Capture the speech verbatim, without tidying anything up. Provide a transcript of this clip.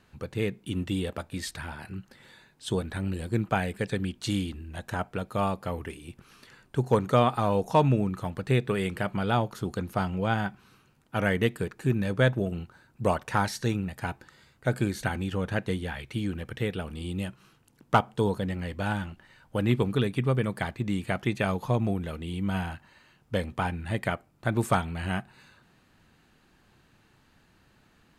ประเทศอินเดียปากีสถานส่วนทางเหนือขึ้นไปก็จะมีจีนนะครับแล้วก็เกาหลีทุกคนก็เอาข้อมูลของประเทศตัวเองครับมาเล่าสู่กันฟังว่าอะไรได้เกิดขึ้นในแวดวง broadcasting นะครับก็คือสถานีโทรทัศน์ใหญ่ๆที่อยู่ในประเทศเหล่านี้เนี่ยปรับตัวกันยังไงบ้างวันนี้ผมก็เลยคิดว่าเป็นโอกาสที่ดีครับที่จะเอาข้อมูลเหล่านี้มาแบ่งปันให้กับท่านผู้ฟังนะฮะ